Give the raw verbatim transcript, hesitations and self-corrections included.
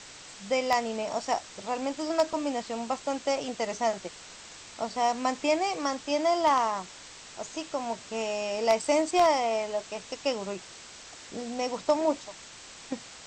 del anime. O sea, realmente es una combinación bastante interesante. O sea, mantiene, mantiene la, así como que la esencia de lo que es Kekegurui. Me gustó mucho.